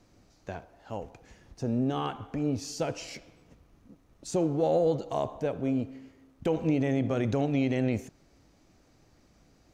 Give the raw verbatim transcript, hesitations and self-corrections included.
that help. To not be such, so walled up that we don't need anybody, don't need anything.